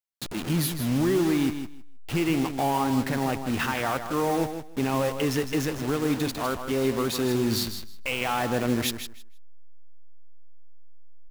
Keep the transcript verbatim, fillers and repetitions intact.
he's really hitting on kind of like the hierarchical, you know, is it is it really just R P A versus A I that understands